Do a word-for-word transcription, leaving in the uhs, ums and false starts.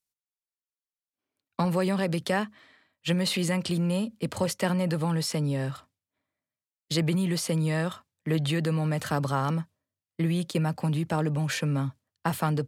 En voyant Rebecca, je me suis inclinée et prosternée devant le Seigneur. J'ai béni le Seigneur, le Dieu de mon maître Abraham, lui qui m'a conduit par le bon chemin, afin de